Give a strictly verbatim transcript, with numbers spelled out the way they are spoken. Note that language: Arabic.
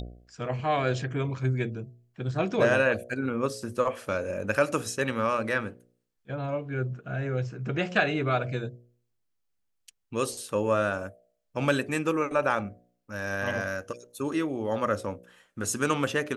صراحة شكله دمه خفيف جدا. انت دخلته لا ولا؟ لا الفيلم بص تحفة، دخلته في السينما اه جامد. يا نهار ابيض، ايوه. س- طب بيحكي عن ايه بقى على كده؟ بص هو هما الاتنين دول ولاد عم، اه. آه طه دسوقي وعمر عصام، بس بينهم مشاكل